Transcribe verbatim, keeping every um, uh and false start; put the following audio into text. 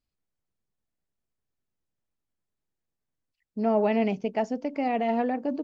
No, bueno, en este caso te quedarás a hablar con tu